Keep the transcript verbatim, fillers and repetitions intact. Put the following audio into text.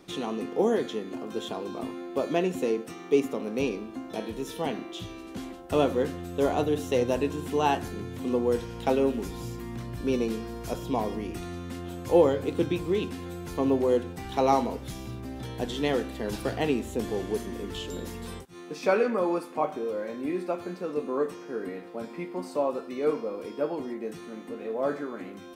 on the origin of the chalumeau, but many say, based on the name, that it is French. However, there are others say that it is Latin from the word calomus, meaning a small reed. Or it could be Greek, from the word kalamos, a generic term for any simple wooden instrument. The chalumeau was popular and used up until the Baroque period, when people saw that the oboe, a double reed instrument with a larger range,